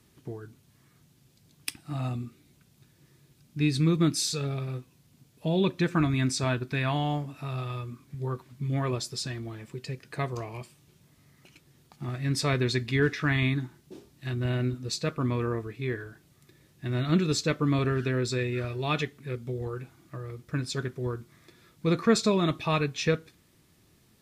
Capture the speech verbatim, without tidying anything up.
board. Um, these movements uh, all look different on the inside, but they all uh, work more or less the same way. If we take the cover off, uh, inside there's a gear train and then the stepper motor over here. And then under the stepper motor there is a uh, logic uh, board, or a printed circuit board, with a crystal and a potted chip